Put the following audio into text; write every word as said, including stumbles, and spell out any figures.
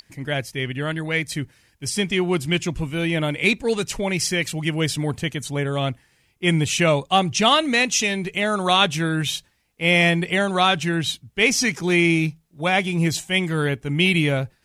Congrats, David. You're on your way to the Cynthia Woods Mitchell Pavilion on April the twenty-sixth. We'll give away some more tickets later on in the show. Um, John mentioned Aaron Rodgers, and Aaron Rodgers basically wagging his finger at the media